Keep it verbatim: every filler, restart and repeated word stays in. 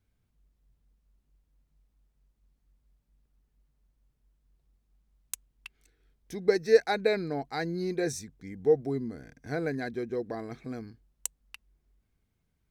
Tugbedze aɖe nɔ anyi ɖe zikpui bɔbɔe me hele nyadzɔdzɔgbalẽ xlẽm.